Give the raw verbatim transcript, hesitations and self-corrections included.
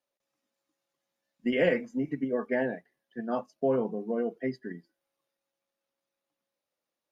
The eggs need to be organic to not spoil the royal pastries.